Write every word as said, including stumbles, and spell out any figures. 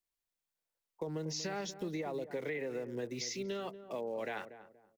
Començà a estudiar la carrera de medicina a Orà.